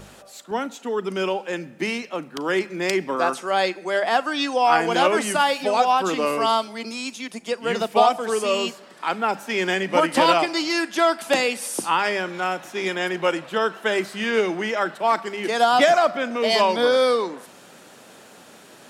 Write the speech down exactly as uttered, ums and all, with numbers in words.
Scrunch toward the middle and be a great neighbor. That's right. Wherever you are, I whatever site you're watching from, we need you to get rid you of the buffer for seat. Those. I'm not seeing anybody We're get talking up. to you, jerkface. I am not seeing anybody. Jerkface, you. We are talking to you. Get up. Get up and move and over. move.